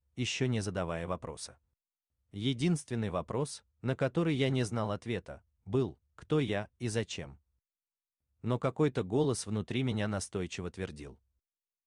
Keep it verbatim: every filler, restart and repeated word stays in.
еще не задавая вопроса. Единственный вопрос, на который я не знал ответа, был: кто я и зачем. Но какой-то голос внутри меня настойчиво твердил: